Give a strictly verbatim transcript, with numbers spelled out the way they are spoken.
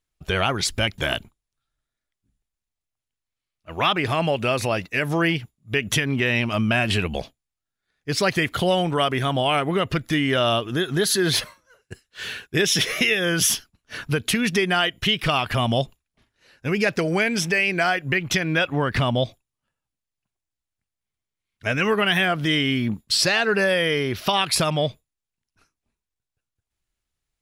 there. I respect that. Robbie Hummel does like every Big Ten game imaginable. It's like they've cloned Robbie Hummel. All right, we're going to put the uh, th- this is this is the Tuesday night Peacock Hummel. Then we got the Wednesday night Big Ten Network Hummel. And then we're going to have the Saturday Fox Hummel.